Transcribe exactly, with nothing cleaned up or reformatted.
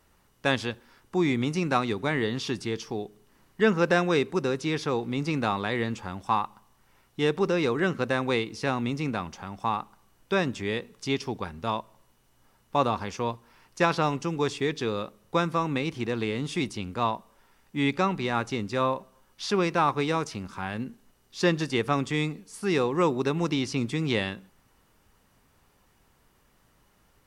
但是不与民进党有关人士接触，任何单位不得接受民进党来人传话，也不得有任何单位向民进党传话，断绝接触管道。报道还说，加上中国学者、官方媒体的连续警告，与冈比亚建交、世卫大会邀请函，甚至解放军似有若无的目的性军演，